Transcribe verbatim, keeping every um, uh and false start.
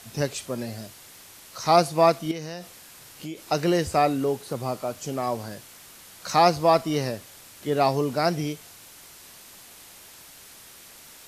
अध्यक्ष बने हैं। खास बात यह है कि अगले साल लोकसभा का चुनाव है। खास बात यह है कि राहुल गांधी